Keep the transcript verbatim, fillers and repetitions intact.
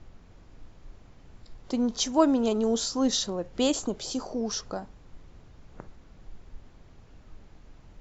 ты ничего меня не услышала песня психушка